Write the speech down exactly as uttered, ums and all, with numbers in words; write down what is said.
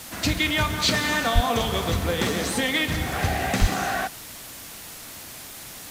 Kicking your can all over the place, singing.